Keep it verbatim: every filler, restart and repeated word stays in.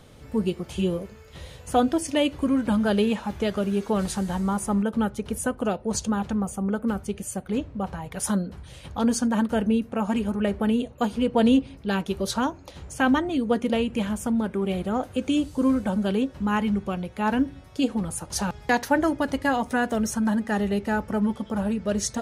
पुगेको थियो। सन्तोषीलाई क्रूर ढंगले हत्या गरिएको अनुसन्धानमा संलग्न चिकित्सक र पोस्टमार्टममा संलग्न चिकित्सकले बताएका छन्। अनुसन्धानकर्मी प्रहरीहरूलाई पनि अहिले पनि लागेको छ सामान्य युवतीलाई त्यहाँसम्म डोर्याएर यति क्रूर ढंगले मारिनुपर्ने कारण के हुन सक्छ। काठमाडौँ उपत्यका अपराध अनुसन्धान कार्यालयका प्रमुख प्रहरी वरिष्ठ